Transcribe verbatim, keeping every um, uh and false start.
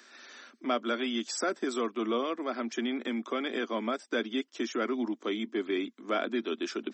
مبلغ صد هزار دلار و همچنین امکان اقامت در یک کشور اروپایی به وی وعده داده شده